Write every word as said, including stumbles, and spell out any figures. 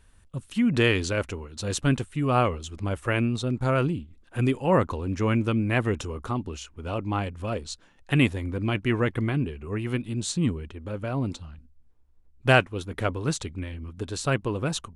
A few days afterwards I spent a few hours with my friends and Paralis, and the oracle enjoined them never to accomplish, without my advice, anything that might be recommended or even insinuated by Valentine. That was the Kabbalistic name of the disciple of Escobal.